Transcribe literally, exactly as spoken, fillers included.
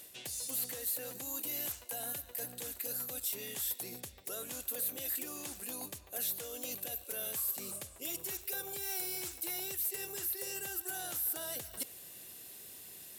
Пускай все будет так, как только хочешь ты. Ловлю твой смех, люблю, а что не так, прости. Иди ко мне, иди, все мысли разбросай.